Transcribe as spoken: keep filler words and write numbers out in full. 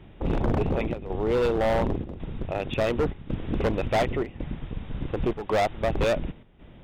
This thing has a really long uh, chamber from the factory. Some people gripe about that.